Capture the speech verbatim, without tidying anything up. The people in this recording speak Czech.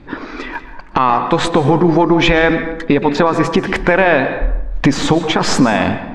A to z toho důvodu, že je potřeba zjistit, které ty současné